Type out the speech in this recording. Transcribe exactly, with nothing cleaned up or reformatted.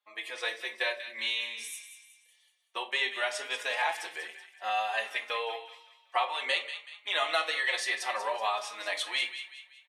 because I think that means they'll be aggressive if they have to be. Uh, I think they'll probably make, you know, not that you're going to see a ton of Rojas in the next week,